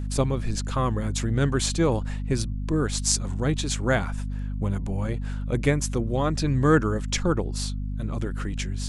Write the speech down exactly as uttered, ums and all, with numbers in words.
Some of his comrades remember still his bursts of righteous wrath when a boy against the wanton murder of turtles and other creatures.